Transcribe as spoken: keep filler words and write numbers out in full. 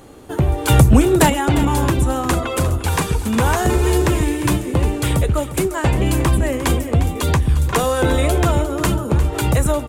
Mwimba ya moto mami eko kinga ite bolingo ezo